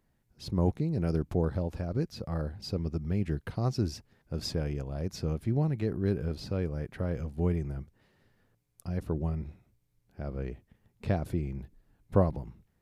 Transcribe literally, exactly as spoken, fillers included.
Smoking and other poor health habits are some of the major causes of cellulite, so if you want to get rid of cellulite, try avoiding them. I, for one, have a caffeine problem.